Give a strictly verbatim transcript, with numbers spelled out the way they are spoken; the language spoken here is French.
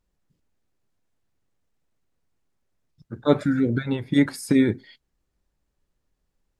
C'est pas toujours bénéfique. C'est